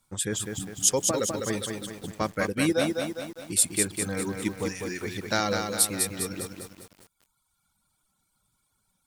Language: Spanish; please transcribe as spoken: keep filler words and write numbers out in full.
Entonces, sopa, la papa es con papa hervida, y si quieres poner algún tipo de vegetal, así dentro del